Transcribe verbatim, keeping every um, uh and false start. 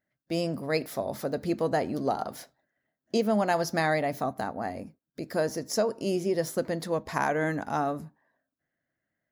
being grateful for the people that you love. Even when I was married, I felt that way because it's so easy to slip into a pattern of